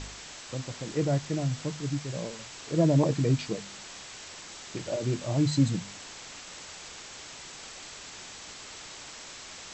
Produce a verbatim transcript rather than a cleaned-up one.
فانت خل... ابعد كده عن الفتره دي كده، اه ابعد عن وقت العيد شويه، بيبقى بيبقى هاي سيزون.